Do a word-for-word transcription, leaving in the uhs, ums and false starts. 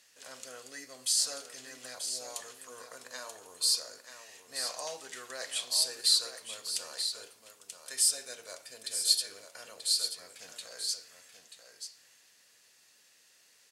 I'm going to leave them soaking in that water for an hour or so. Now, all the directions say to soak them overnight, but they say that about pintos too, and I don't soak my pintos.